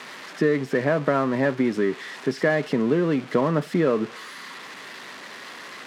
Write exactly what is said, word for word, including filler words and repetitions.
Diggs, they have Brown, they have Beasley. This guy can literally go on the field